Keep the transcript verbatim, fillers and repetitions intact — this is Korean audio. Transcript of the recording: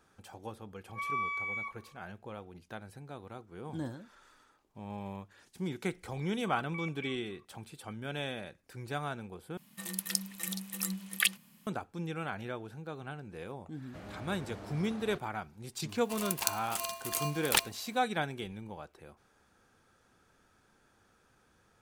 적어서 뭘 정치를 못하거나 그렇지는 않을 거라고 일단은 생각을 하고요. 네. 어, 지금 이렇게 경륜이 많은 분들이 정치 전면에 등장하는 것은 나쁜 일은 아니라고 생각은 하는데요. 다만 이제 국민들의 바람, 이제 지켜보는 다 그 분들의 어떤 시각이라는 게 있는 것 같아요.